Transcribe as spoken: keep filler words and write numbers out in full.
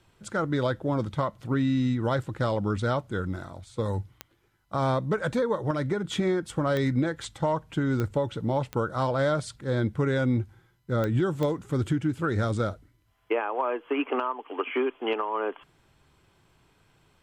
it's got to be like one of the top three rifle calibers out there now. So, uh, but I tell you what, when I get a chance, when I next talk to the folks at Mossberg, I'll ask and put in uh, your vote for the two twenty-three. How's that? Yeah, well, it's economical to shoot, and, you know, and it's